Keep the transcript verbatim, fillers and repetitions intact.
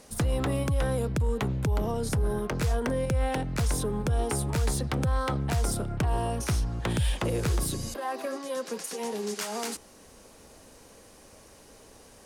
Жди меня, я буду поздно. Пьяные смс, мой сигнал эс о эс. И у тебя ко мне потерян голос.